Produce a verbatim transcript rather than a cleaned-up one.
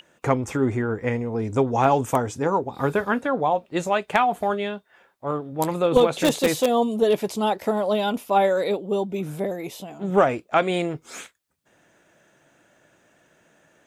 come through here annually. The wildfires. There are, are there aren't there wild? Is like California or one of those Look, western just states? Just assume that if it's not currently on fire, it will be very soon. Right. I mean,